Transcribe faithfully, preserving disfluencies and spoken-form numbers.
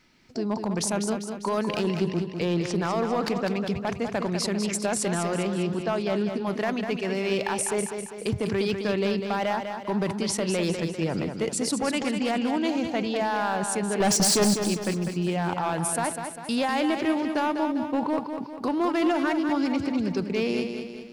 Estuvimos conversando con el, el senador Walker también, que es parte de esta comisión mixta, senadores y diputados, ya el último trámite que debe hacer este proyecto de ley para convertirse en ley efectivamente. Se supone que el día lunes estaría siendo la sesión que permitiría avanzar, y a él le preguntábamos un poco cómo ve los ánimos en este minuto. ¿Cree